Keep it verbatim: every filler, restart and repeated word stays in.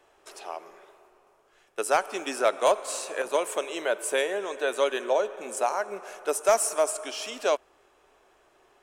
haben. Da sagt ihm dieser Gott, er soll von ihm erzählen und er soll den Leuten sagen, dass das, was geschieht,